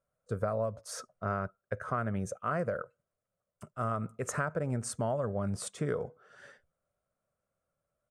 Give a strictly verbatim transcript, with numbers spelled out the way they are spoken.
developed uh, economies either. Um, it's happening in smaller ones too.